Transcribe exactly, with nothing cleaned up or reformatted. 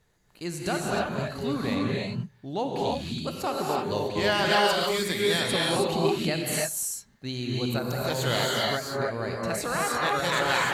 is done with, including Loki. Let's talk about Loki. Yeah, that was confusing. Yeah. So Loki gets the, what's that thing? Tesseract. Right, right, right. Tesseract? Tesseract.